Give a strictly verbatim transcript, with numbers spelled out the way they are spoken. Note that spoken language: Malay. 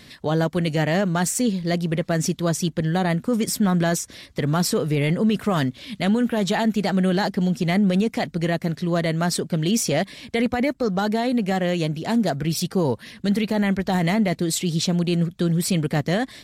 walaupun negara masih lagi berdepan situasi penularan covid sembilan belas termasuk varian Omicron. Namun kerajaan tidak menolak kemungkinan menyekat pergerakan keluar dan masuk ke Malaysia daripada pelbagai negara yang dianggap berisiko. Menteri Kanan Pertahanan Datuk Seri Hishamuddin Tun Hussein berkata,